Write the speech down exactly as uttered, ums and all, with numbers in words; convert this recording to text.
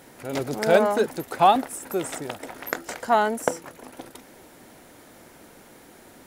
Du, könntest, ja. du kannst das ja. Ich kann's.